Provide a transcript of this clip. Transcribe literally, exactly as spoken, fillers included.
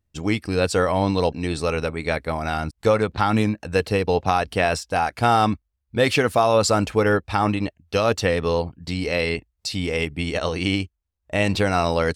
Weekly. That's our own little newsletter that we got going on. Go to pounding the table podcast dot com. Make sure to follow us on Twitter, Pounding the Table, D A T A B L E, and turn on alerts